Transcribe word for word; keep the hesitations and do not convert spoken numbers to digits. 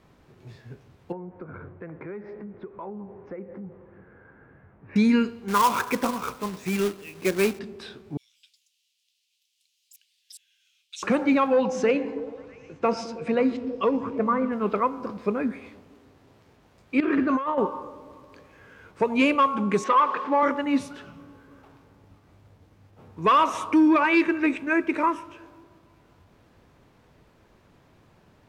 unter den Christen zu allen Zeiten viel nachgedacht und viel geredet wurde. Es könnte ja wohl sein, dass vielleicht auch dem einen oder anderen von euch irgendwann von jemandem gesagt worden ist, was du eigentlich nötig hast.